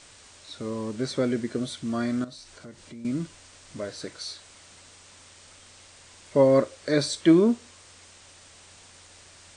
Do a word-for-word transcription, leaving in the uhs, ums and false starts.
So this value becomes minus thirteen by six. For S two,